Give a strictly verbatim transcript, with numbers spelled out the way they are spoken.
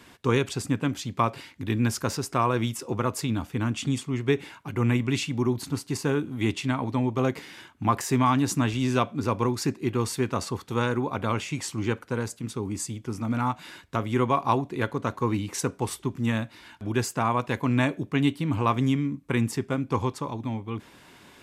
To je přesně ten případ, kdy dneska se stále víc obrací na finanční služby a do nejbližší budoucnosti se většina automobilek maximálně snaží zabrousit i do světa softwaru a dalších služeb, které s tím souvisí. To znamená, ta výroba aut jako takových se postupně bude stávat jako ne úplně tím hlavním principem toho, co automobil.